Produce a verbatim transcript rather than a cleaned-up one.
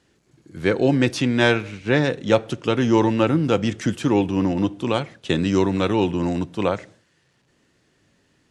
Ve o metinlere yaptıkları yorumların da bir kültür olduğunu unuttular. Kendi yorumları olduğunu unuttular.